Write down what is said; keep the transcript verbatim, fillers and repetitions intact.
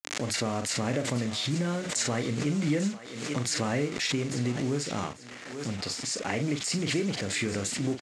Und zwar zwei davon in China, zwei in Indien und zwei stehen in den U S A. Und das ist eigentlich ziemlich wenig dafür, dass Ibuprofen